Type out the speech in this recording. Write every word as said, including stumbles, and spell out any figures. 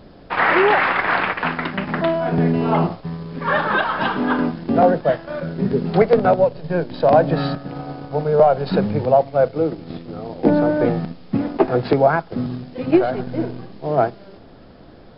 No request. We didn't know what to do, so I just, when we arrived, just said, people, I'll play a blues, you know, or something, and see what happens. You usually okay? do. All right.